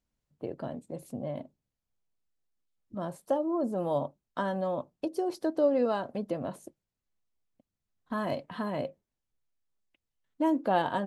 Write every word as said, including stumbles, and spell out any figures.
っていう感じですね。まあ、スター・ウォーズも、あの、一応一通りは見てます。はい、はい。なんか、あ